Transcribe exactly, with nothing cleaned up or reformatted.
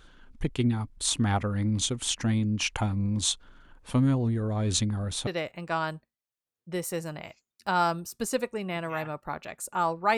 picking up smatterings of strange tongues, familiarizing ourselves. Did it and gone, this isn't it. Um, specifically NaNoWriMo yeah. projects. I'll write